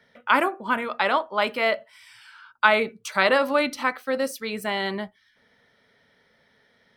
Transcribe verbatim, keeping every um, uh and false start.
I don't want to. I don't like it. I try to avoid tech for this reason.